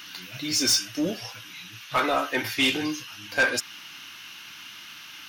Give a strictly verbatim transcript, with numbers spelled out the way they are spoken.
dieses Buch Anna empfehlen, da es